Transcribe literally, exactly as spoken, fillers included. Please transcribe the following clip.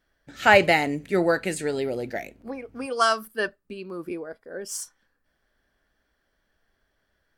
Hi, Ben. Your work is really, really great. We we love the B-movie workers.